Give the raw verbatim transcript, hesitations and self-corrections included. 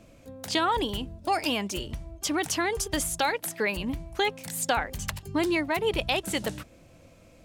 Johnny or Andy? To return to the Start screen, click Start. When you're ready to exit the